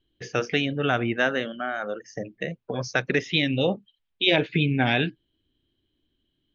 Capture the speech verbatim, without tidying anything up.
Estás leyendo la vida de una adolescente, cómo está creciendo y al final